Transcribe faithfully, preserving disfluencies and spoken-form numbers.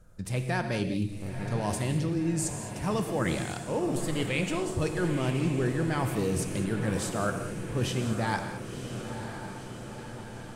to take that baby to Los Angeles, California. Oh, City of Angels? Put your money where your mouth is, and you're gonna start pushing that